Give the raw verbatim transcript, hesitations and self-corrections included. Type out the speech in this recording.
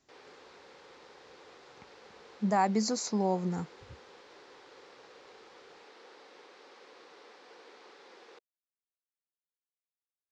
да безусловно